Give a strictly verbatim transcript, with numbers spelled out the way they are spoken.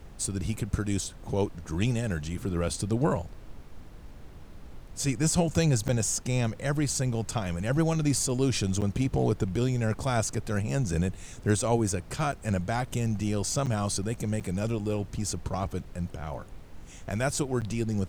so that he could produce, quote, green energy for the rest of the world. See, this whole thing has been a scam every single time. And every one of these solutions, when people with the billionaire class get their hands in it, there's always a cut and a back-end deal somehow so they can make another little piece of profit and power. And that's what we're dealing with